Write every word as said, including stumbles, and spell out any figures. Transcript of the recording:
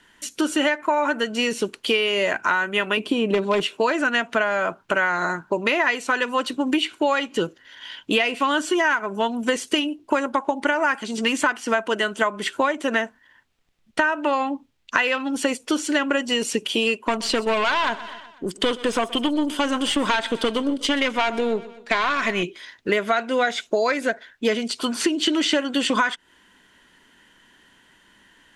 Tu se recorda disso, porque a minha mãe que levou as coisas, né, pra, pra comer, aí só levou tipo um biscoito. E aí falando assim, ah, vamos ver se tem coisa pra comprar lá, que a gente nem sabe se vai poder entrar o biscoito, né? Tá bom. Aí eu não sei se tu se lembra disso, que quando chegou lá, o todo, o pessoal, todo mundo fazendo churrasco, todo mundo tinha levado carne, levado as coisas, e a gente tudo sentindo o cheiro do churrasco.